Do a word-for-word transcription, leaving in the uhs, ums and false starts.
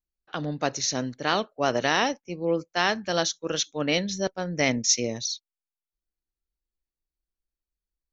Amb un pati central quadrat i voltat de les corresponents dependències.